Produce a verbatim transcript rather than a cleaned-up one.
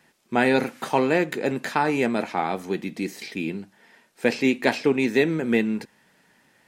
Mae'r coleg yn cau am yr haf wedi dydd Llun, felly gallwn ni ddim mynd.